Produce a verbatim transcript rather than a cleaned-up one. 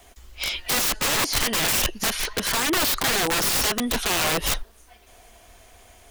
His boys finished the final score was seven to five.